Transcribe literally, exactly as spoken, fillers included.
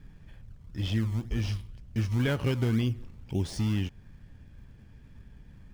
Je, je, je voulais redonner aussi.